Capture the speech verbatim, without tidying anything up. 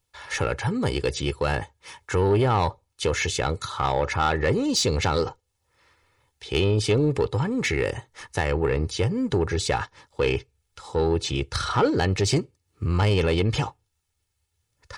设了这么一个机关，主要就是想考察人性善恶。品行不端之人，在无人监督之下，会投起贪婪之心，昧了银票。